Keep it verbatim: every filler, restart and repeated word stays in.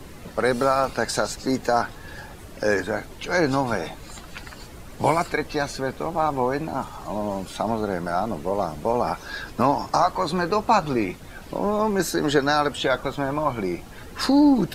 prebrala, tak sa spýta, že čo je nové? Bola tretia svetová vojna? O, samozrejme, áno, bola, bola. No, a ako sme dopadli? O, myslím, že najlepšie, ako sme mohli. Fú,